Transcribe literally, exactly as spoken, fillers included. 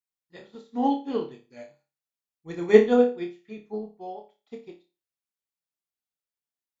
There was a small building there, with a window at which people bought tickets.